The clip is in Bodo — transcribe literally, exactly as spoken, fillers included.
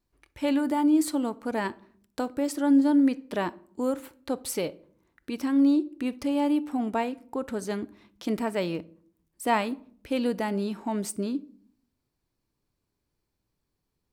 फेलुदानि सल'फोरा तपेश रन्जन मित्रा उर्फ तप्से, बिथांनि बिबथैयारि फंबाय गथ'जों खिन्थाजायो, जाय फेलुदानि ह'म्सनि